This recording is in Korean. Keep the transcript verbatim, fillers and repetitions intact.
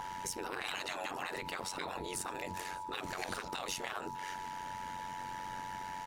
있습니다. 에너지 음료 보내드릴게요. 사공이삼 님 남편 갔다 오시면